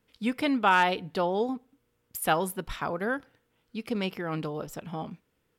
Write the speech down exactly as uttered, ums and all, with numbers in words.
You can buy, Dole sells the powder. You can make your own Dole Whips at home.